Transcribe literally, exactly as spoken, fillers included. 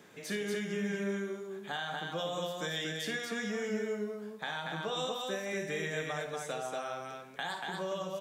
to you, happy birthday to you, happy birthday dear Michael Sam, happy birthday.